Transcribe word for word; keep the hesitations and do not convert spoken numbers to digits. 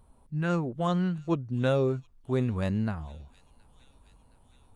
No one would know when when now.